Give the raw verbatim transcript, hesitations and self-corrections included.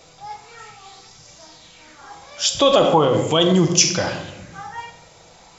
что такое вонючка